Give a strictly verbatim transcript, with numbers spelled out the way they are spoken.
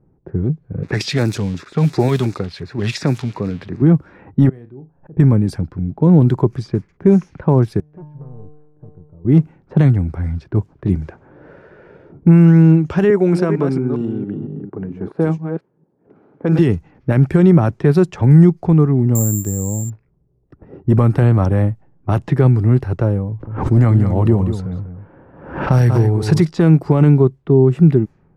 백 시간 저온 숙성 부엉이 돈가스에서 외식 상품권을 드리고요. 이외에도 해피머니 상품권, 원두커피 세트, 타월 세트, 가위, 차량용 방향제도 드립니다. 음, 팔일공삼 번님이 보내주셨어요. 현디, 남편이 마트에서 정육 코너를 운영하는데요. 이번 달 말에 마트가 문을 닫아요. 운영이 어려워서요. 아이고, 아이고, 새 직장 구하는 것도 힘들고